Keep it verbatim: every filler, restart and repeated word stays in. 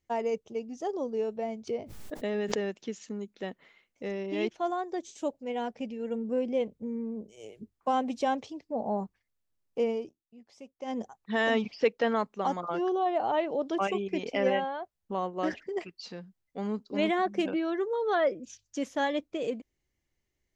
aletle güzel oluyor bence. Evet, evet, kesinlikle. Ee, ya- Şeyi falan da çok merak ediyorum. Böyle hmm, e, bungee jumping mi o? E, yüksekten he, eh, yüksekten atlamak. atlıyorlar ya. Ay o da çok Ay, kötü evet, ya. vallahi çok kötü. Onu Merak unutulmuyor. ediyorum ama cesaret de